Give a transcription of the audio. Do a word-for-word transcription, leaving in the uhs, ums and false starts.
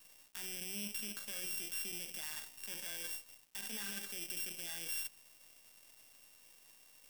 and the need to closely to look at for those economically disadvantaged